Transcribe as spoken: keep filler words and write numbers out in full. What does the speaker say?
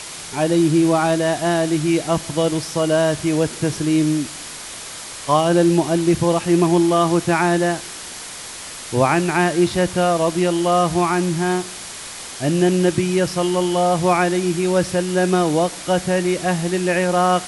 عليه وعلى آله أفضل الصلاة والتسليم. قال المؤلف رحمه الله تعالى: وعن عائشة رضي الله عنها أن النبي صلى الله عليه وسلم وقت لأهل العراق